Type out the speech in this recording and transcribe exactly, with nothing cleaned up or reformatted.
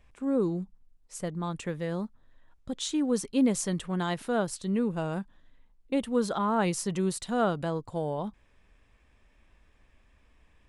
"True," said Montraville, "but she was innocent when I first knew her. It was I seduced her, Belcour."